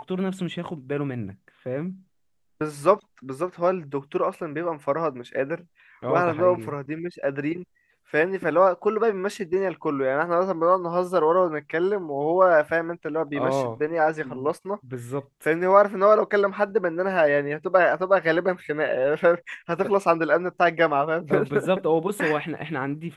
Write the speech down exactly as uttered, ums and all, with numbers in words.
الدكتور نفسه مش هياخد باله منك، فاهم؟ بالظبط بالظبط، هو الدكتور اصلا بيبقى مفرهد مش قادر، اه ده واحنا بنبقى حقيقي. مفرهدين مش قادرين، فاهمني؟ فاللي هو كله بقى بيمشي الدنيا لكله، يعني احنا مثلا بنقعد نهزر ورا ونتكلم، وهو فاهم انت اللي هو بيمشي اه الدنيا عايز يخلصنا، بالظبط. فاهمني؟ هو عارف ان هو لو كلم حد مننا ه- يعني هتبقى هتبقى غالبا خناقه، يعني فاهم؟ هتخلص عند الامن بتاع الجامعه، فاهم؟ اه بالظبط. هو بص، هو احنا احنا عندي